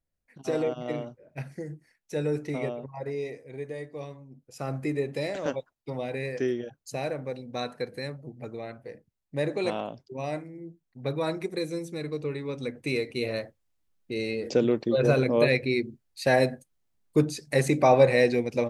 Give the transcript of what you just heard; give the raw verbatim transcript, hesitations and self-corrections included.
चलो हाँ फिर चलो ठीक है, हाँ तुम्हारे हृदय को हम शांति देते हैं और तुम्हारे ठीक है। सार अपन बात करते हैं भगवान पे। मेरे को लगता हाँ है भगवान भगवान की प्रेजेंस मेरे को थोड़ी बहुत लगती है कि है, कि चलो ठीक है। ऐसा लगता और है कि शायद कुछ ऐसी पावर है जो मतलब